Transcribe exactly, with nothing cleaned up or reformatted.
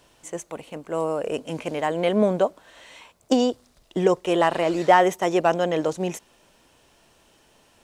Por ejemplo, en, en general en el mundo, y lo que la realidad está llevando en el dos mil